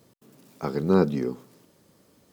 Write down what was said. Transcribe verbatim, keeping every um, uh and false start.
Arnadio.